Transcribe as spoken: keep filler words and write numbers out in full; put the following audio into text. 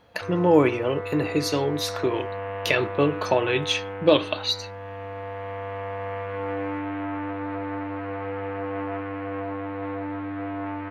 Memorial in his old school, Campbell College, Belfast.